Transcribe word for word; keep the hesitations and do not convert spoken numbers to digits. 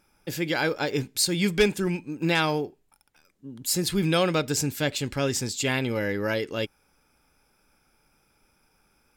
I figure I, I so you've been through now since we've known about this infection probably since January, right? Like